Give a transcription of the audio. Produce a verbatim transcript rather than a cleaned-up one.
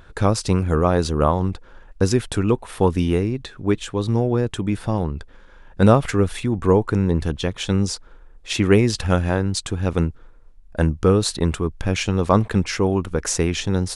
casting her eyes around, as if to look for the aid which was nowhere to be found, and after a few broken interjections, she raised her hands to heaven, and burst into a passion of uncontrolled vexation and